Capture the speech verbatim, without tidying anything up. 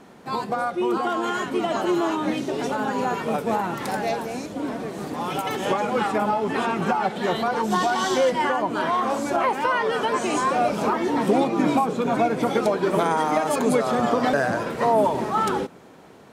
Spintonati dal primo momento che siamo arrivati qua. Qua noi siamo autorizzati a fare un banchetto. E fallo il banchetto. Tutti possono fare ciò che vogliono. Ma scusa. duecento metri. Oh.